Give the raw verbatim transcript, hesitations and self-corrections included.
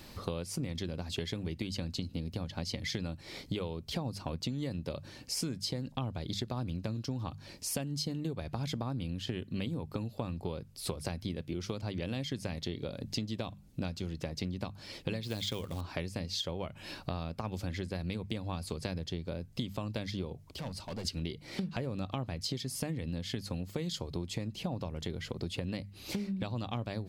和四年制的大学生为对象进行一个调查，显示呢，有跳槽经验的四千二百一十八名当中哈，三千六百八十八名是没有更换过所在地的。比如说他原来是在这个京畿道，那就是在京畿道；原来是在首尔的话，还是在首尔。呃，大部分是在没有变化所在的这个地方，但是有跳槽的经历。还有呢，二百七十三人呢是从非首都圈跳到了这个首都圈内。然后呢，二百五